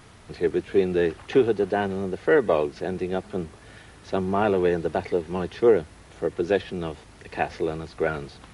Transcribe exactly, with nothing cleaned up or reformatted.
here between the Tuatha Dé Danann and the Firbolgs, ending up in some mile away in the Battle of Moytura for possession of the castle and its grounds.